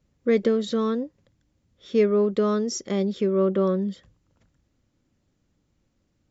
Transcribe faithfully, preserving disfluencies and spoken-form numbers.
Redoxon Hirudoid and Hirudoid